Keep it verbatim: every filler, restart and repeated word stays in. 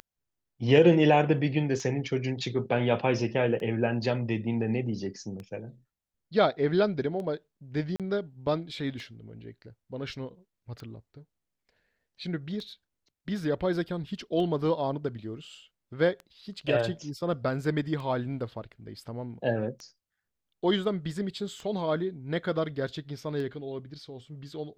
Yarın ileride bir gün de senin çocuğun çıkıp ben yapay zeka ile evleneceğim dediğinde ne diyeceksin mesela? Ya evlen derim ama dediğinde ben şeyi düşündüm öncelikle. Bana şunu hatırlattı. Şimdi bir, biz yapay zekanın hiç olmadığı anı da biliyoruz. Ve hiç gerçek Evet, insana benzemediği halinin de farkındayız, tamam mı? evet. O yüzden bizim için son hali ne kadar gerçek insana yakın olabilirse olsun biz onu